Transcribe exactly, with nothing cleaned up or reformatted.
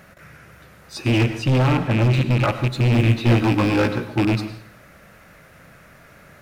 Seyecia ernannte ihn dafür zum Militärgouverneur der Provinz.